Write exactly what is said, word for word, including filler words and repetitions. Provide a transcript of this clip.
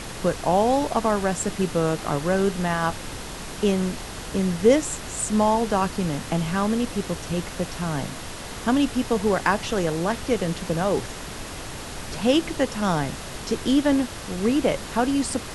put all of our recipe book, our roadmap in, in this small document, and how many people take the time? How many people who are actually elected and took an oath take the time to even read it? How do you support